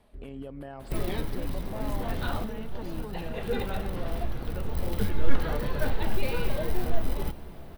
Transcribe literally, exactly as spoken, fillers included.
In your mouth.